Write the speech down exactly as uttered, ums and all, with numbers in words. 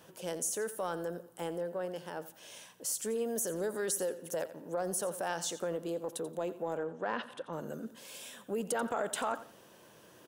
can surf on them, and they're going to have streams and rivers that, that run so fast you're going to be able to whitewater raft on them. We dump our toxic